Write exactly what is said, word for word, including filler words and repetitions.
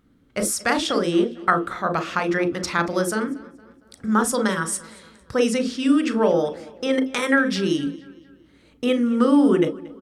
especially our carbohydrate metabolism. Muscle mass plays a huge role in energy, in mood,